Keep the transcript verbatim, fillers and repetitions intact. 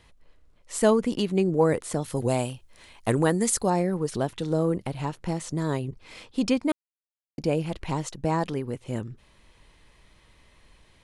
So the evening wore itself away, and when the squire was left alone at half past nine, he did not know the day had passed badly with him.